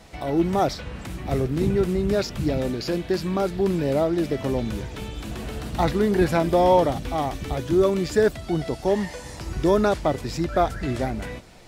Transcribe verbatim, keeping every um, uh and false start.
aún más a los niños, niñas y adolescentes más vulnerables de Colombia. Hazlo ingresando ahora a ayuda unicef punto com, dona, participa y gana.